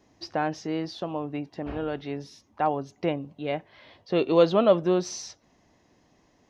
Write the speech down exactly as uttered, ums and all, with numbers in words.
circumstances, some of the terminologies that was then, yeah. So it was one of those